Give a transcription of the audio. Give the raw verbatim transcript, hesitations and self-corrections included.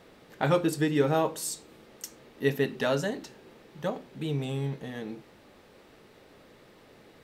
I hope this video helps. If it doesn't, don't be mean and